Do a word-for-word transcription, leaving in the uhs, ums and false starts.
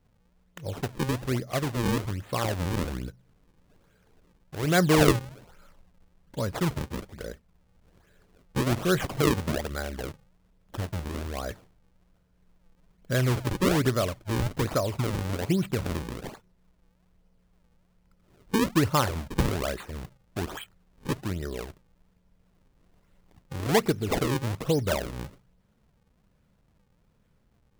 Or specifically, other than using five men. Remember, boy, it's simple today. When we first played about Amanda, talking to her in life, and as the story developed, we asked ourselves more and more, who's behind it? Who's behind realizing this fifteen-year-old? Look at the Satan Cobain.